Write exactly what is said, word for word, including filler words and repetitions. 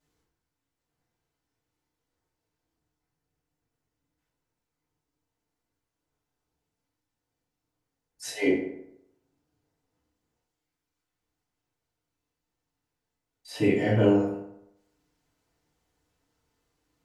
Sí, sí, es verdad.